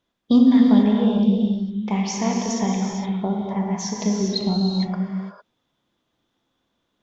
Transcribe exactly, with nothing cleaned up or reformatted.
این مقاله علمی در سرتاسر آمریکا توسط روزنامه نگاه